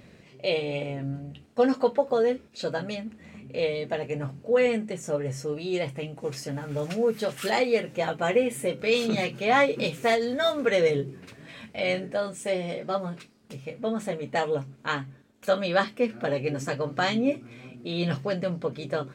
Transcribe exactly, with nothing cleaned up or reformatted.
Eh, conozco poco de él, yo también, eh, para que nos cuente sobre su vida. Está incursionando mucho. Flyer que aparece, peña que hay, está el nombre de él. Entonces, vamos, dije, vamos a invitarlo a Tommy Vázquez para que nos acompañe y nos cuente un poquito